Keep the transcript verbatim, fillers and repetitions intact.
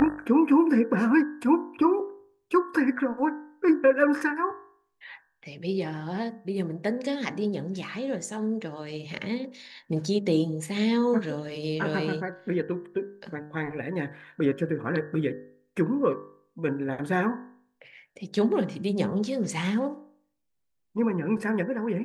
Trúng trúng thiệt bà ơi, trúng trúng trúng thiệt rồi, bây giờ làm sao? Thì bây giờ bây giờ mình tính kế hoạch đi nhận giải rồi xong rồi hả, mình chi tiền sao rồi à, rồi khoan, khoan, khoan. Bây giờ tôi, tôi khoan, khoan lẽ nha, bây giờ cho tôi hỏi là bây giờ trúng rồi mình làm sao? Thì trúng rồi thì đi nhận chứ làm sao. Nhưng mà nhận sao, nhận ở đâu vậy?